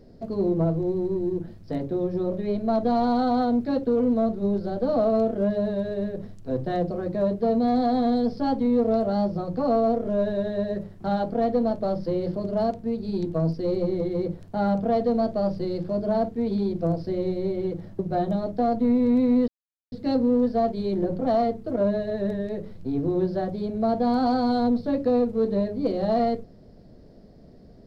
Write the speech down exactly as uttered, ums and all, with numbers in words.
Comme à vous, c'est aujourd'hui, madame, que tout le monde vous adore. Peut-être que demain, ça durera encore. Après-demain passé, faudra plus y penser. Après-demain passé, faudra plus y penser. Bien entendu, ce que vous a dit le prêtre, il vous a dit, madame, ce que vous deviez être.